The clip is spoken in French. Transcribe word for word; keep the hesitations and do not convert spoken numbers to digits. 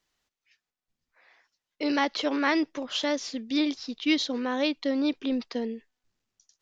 Uma Thurman pourchasse Bill qui tue son mari Tony Plimpton.